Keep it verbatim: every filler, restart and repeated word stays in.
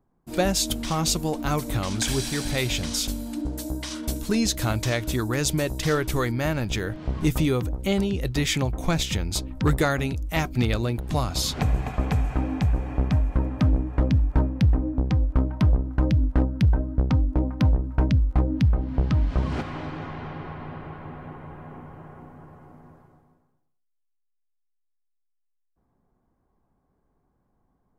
best possible outcomes with your patients. Please contact your ResMed Territory Manager if you have any additional questions regarding ApneaLink Plus.